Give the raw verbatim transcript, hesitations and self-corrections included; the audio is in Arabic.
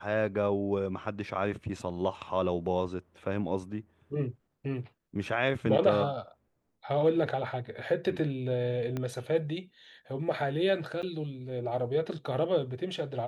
حاجة ومحدش عارف يصلحها لو باظت، فاهم قصدي؟ مم. مم. مش عارف ما انا انت. ه- هقول لك على حاجه، حته ال- المسافات دي، هم حاليا خلوا ال- العربيات الكهرباء بتمشي قد